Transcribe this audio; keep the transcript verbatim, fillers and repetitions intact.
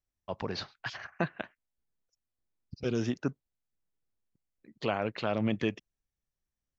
va por eso. Pero sí, tú- claro, claramente